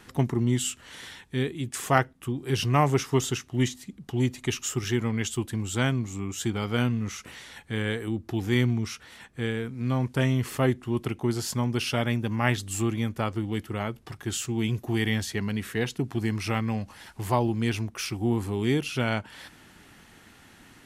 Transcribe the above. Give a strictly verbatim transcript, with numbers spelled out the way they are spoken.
de compromisso e, de facto, as novas forças políticas que surgiram nestes últimos anos, os Cidadanos, o Podemos, não têm feito outra coisa senão deixar ainda mais desorientado o eleitorado, porque a sua incoerência é manifesta. O Podemos já não vale o mesmo que chegou a valer, já...